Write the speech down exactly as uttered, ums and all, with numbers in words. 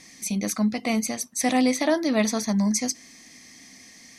En las distintas competencias se realizaron diversos anuncios.